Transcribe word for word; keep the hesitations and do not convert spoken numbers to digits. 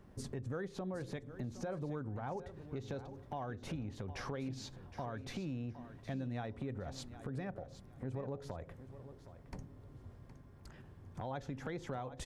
It's, it's very similar to, instead of the word route, it's just R T, so trace R T, and then the I P address. For example, here's what it looks like. I'll actually trace route